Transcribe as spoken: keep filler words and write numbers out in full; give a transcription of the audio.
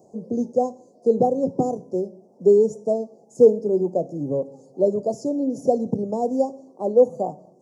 implica que el barrio es parte de este centro educativo. La educación inicial y primaria aloja